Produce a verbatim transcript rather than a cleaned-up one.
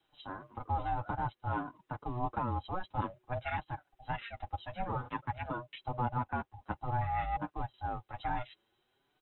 такого ходатайства, такого лукавого свойства в интересах защиты подсудимого необходимо, чтобы адвокат, который находится в противоречии